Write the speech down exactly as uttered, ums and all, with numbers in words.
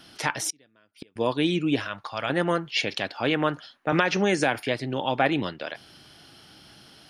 تأثیر منفی واقعی روی همکارانمان، شرکت‌هایمان و مجموع ظرفیت نوآوریمان دارد.